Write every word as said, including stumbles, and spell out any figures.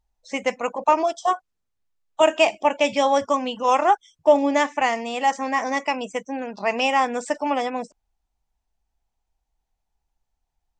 Si te preocupa mucho, porque, porque yo voy con mi gorro, con una franela, o sea, una, una camiseta, una remera, no sé cómo lo llaman ustedes.